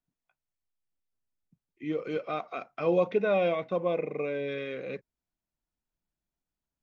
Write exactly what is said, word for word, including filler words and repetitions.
ي- ي- هو كده يعتبر آه،